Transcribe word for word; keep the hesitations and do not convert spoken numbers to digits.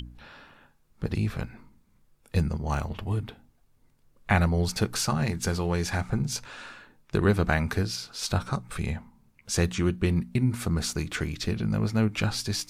But even in the wild wood, animals took sides, as always happens. The riverbankers stuck up for you, said you had been infamously treated and there was no justice